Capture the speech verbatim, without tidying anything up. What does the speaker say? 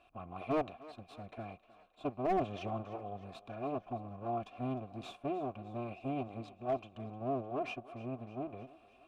By my head, said Sir Kay. Sir Bors is yonder all this day, upon the right hand of this field, and there he and his blood do more worship for you than we do.